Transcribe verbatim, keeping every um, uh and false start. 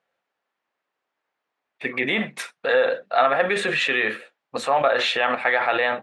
في الجديد آه، انا بحب يوسف الشريف، بس هو مبقاش يعمل حاجه حاليا.